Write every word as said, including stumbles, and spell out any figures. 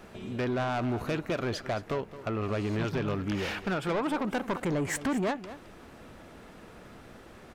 de la mujer que rescató a los balleneros del olvido. Bueno, se lo vamos a contar porque la historia